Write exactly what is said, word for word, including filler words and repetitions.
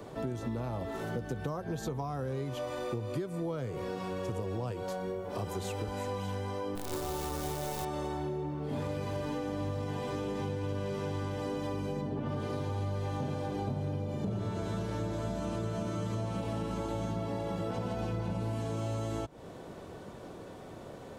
is now, that the darkness of our age will give way to the light of the Scriptures.